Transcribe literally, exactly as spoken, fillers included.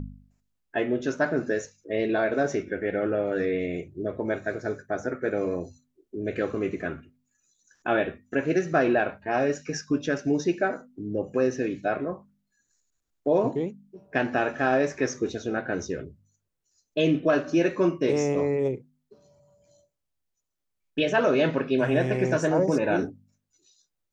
Hay muchos tacos, entonces eh, la verdad sí, prefiero lo de no comer tacos al pastor, pero me quedo con mi picante. A ver, ¿prefieres bailar cada vez que escuchas música? No puedes evitarlo. ¿Ok? O cantar cada vez que escuchas una canción. En cualquier contexto. Eh, Piénsalo bien, porque imagínate que eh, estás en un ¿Sabes qué? funeral.